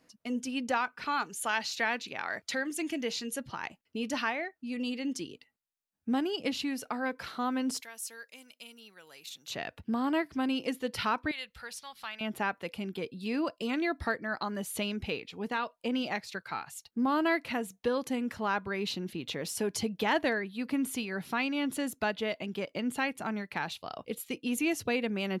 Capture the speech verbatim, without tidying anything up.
Indeed.com slash strategy hour. Terms and conditions apply. Need to hire? You need Indeed. Money issues are a common stressor in any relationship. Monarch Money is the top-rated personal finance app that can get you and your partner on the same page without any extra cost. Monarch has built-in collaboration features, so together you can see your finances, budget, and get insights on your cash flow. It's the easiest way to manage